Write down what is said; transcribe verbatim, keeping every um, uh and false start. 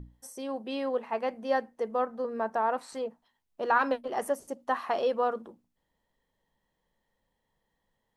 سي وبي والحاجات ديت برضو ما تعرفش العامل الاساسي بتاعها ايه برضو.